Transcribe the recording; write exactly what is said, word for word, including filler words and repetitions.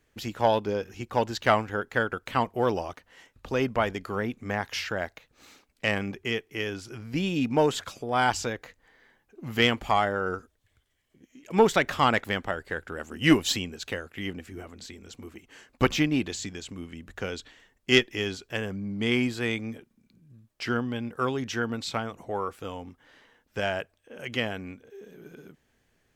He called uh, he called his counter, character Count Orlok, played by the great Max Schreck. And it is the most classic vampire, most iconic vampire character ever. You have seen this character, even if you haven't seen this movie. But you need to see this movie because it is an amazing German, early German silent horror film that, again,